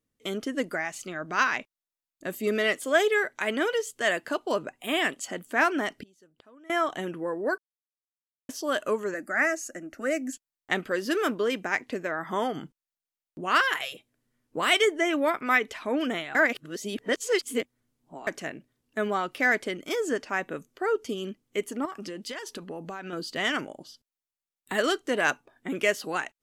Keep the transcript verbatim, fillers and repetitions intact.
into the grass nearby. A few minutes later, I noticed that a couple of ants had found that piece of toenail and were working to wrestle it over the grass and twigs and presumably back to their home. Why? Why did they want my toenail? Keratin. And while keratin is a type of protein, it's not digestible by most animals. I looked it up, and guess what?